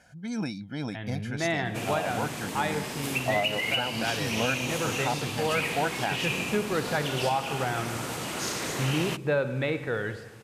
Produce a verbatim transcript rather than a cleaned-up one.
really, really and interesting man, what uh, work you're doing uh, about machine learning, never been before. Forecasting. It's just super exciting to walk around, meet the makers,